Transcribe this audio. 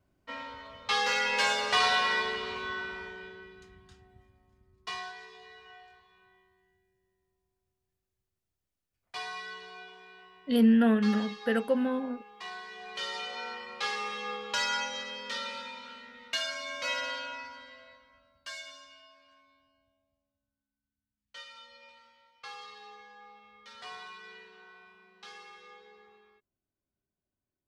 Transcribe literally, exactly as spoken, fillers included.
Eh, no, no, pero como...